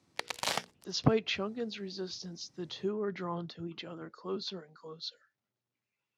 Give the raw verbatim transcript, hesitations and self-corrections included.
Despite Chunkin's resistance, the two are drawn to each other closer and closer.